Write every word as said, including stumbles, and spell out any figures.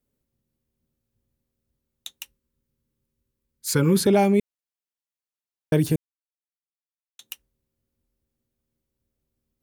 Sanusi Lami sarkin